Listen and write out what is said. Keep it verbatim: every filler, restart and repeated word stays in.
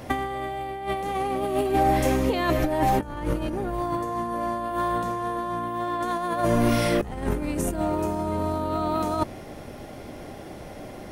amplifying love, every soul.